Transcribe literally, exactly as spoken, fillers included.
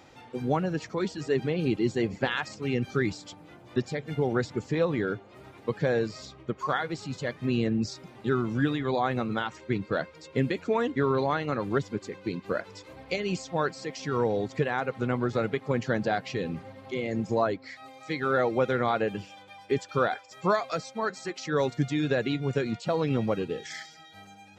one of the choices they've made is they've vastly increased the technical risk of failure, because the privacy check means you're really relying on the math being correct. In Bitcoin, you're relying on arithmetic being correct. Any smart six-year-old could add up the numbers on a Bitcoin transaction and like figure out whether or not it, it's correct. For a smart six-year-old could do that even without you telling them what it is.